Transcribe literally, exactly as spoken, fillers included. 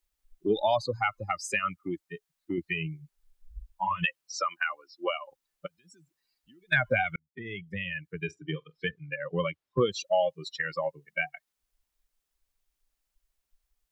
we'll also have to have soundproofing on it somehow as well. But this is, you're going to have to have a big van for this to be able to fit in there, or like push all those chairs all the way back.